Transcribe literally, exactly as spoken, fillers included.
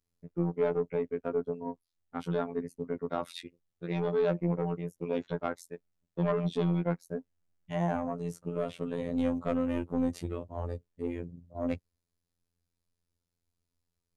একটু বেয়াদব টাইপের, তাদের জন্য আসলে আমাদের স্কুলটা একটু টাফ ছিল। তো এইভাবে আর কি মোটামুটি স্কুল লাইফটা কাটছে। তোমারও নিশ্চয়ই এভাবে কাটছে? হ্যাঁ, আমাদের স্কুলে আসলে নিয়ম কানুন এরকমই ছিল। অনেক অনেক